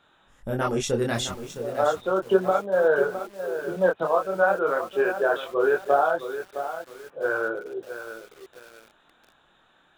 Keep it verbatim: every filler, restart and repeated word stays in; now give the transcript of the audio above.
نمایش داده نشه. اصلا که من این اعتقاد رو ندارم که جشنواره فجر